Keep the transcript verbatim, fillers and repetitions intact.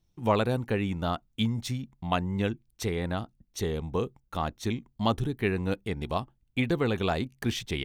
വളരാൻ കഴിയുന്ന ഇഞ്ചി, മഞ്ഞൾ, ചേന, ചേമ്പ്, കാച്ചിൽ, മധുരക്കിഴങ്ങ് എന്നിവ ഇടവിളകളായി കൃഷി ചെയ്യാം